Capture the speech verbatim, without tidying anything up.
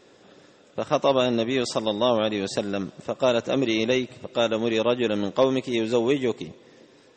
فخطبها النبي صلى الله عليه وسلم فقالت: أمري إليك. فقال: مري رجلا من قومك يزوجك.